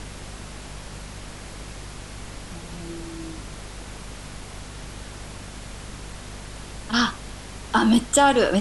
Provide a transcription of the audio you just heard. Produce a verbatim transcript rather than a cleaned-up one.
あ、あ、めっちゃある。め